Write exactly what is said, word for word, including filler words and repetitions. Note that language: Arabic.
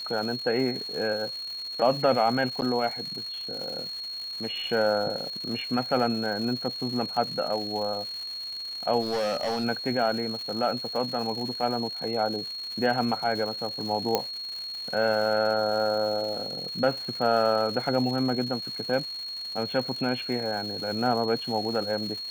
يعني انت ايه آه، تقدر اعمال كل واحد، مش آه، مش آه، مش مثلا ان انت تظلم حد او آه، او آه، او انك تيجي عليه مثلا، لا انت تقدر مجهوده فعلا وتحييه عليه. دي اهم حاجة مثلا في الموضوع. آه، بس فدي حاجة مهمة جدا في الكتاب، انا شايفه تناقش فيها يعني، لانها ما بقتش موجودة الايام دي.